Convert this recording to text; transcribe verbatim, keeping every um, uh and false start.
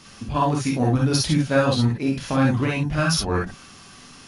Policy or Windows two thousand eight fine-grained password.